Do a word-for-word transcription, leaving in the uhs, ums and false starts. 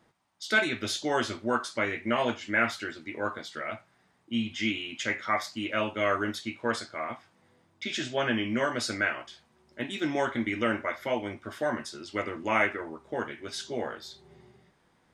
Study of the scores of works by acknowledged masters of the orchestra, for example Tchaikovsky, Elgar, Rimsky-Korsakov, teaches one an enormous amount, and even more can be learned by following performances, whether live or recorded, with scores.